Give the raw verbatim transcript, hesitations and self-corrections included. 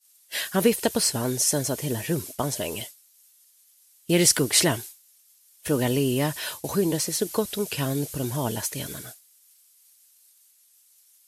Han viftar på svansen så att hela rumpan svänger. Är det skuggslam? Frågar Lea och skyndar sig så gott hon kan på de hala stenarna.